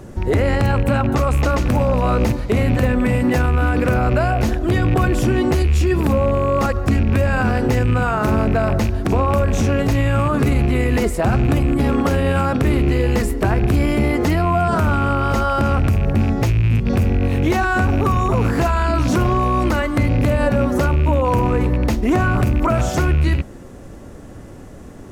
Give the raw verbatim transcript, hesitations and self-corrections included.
И это просто повод, и для меня награда. Мне больше ничего от тебя не надо. Больше не увиделись, отныне мы обиделись. Такие дела. Я ухожу на неделю в запой. Я прошу тебя.